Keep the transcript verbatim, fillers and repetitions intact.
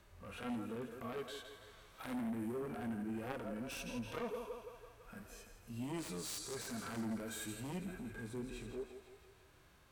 wahrscheinlich weltweit eine Million, eine Milliarde Menschen, und doch hat Jesus durch seinen Heiligen Geist für jeden eine persönliche Botschaft.